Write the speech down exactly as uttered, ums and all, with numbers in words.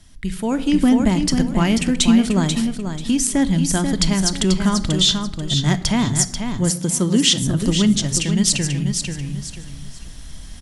Before he Before went back he to went the quiet routine of life, life, he set himself he set a task, himself to, task accomplish, to accomplish, and that task, and that task was the solution, was the solution of the Winchester, of the Winchester mystery. mystery.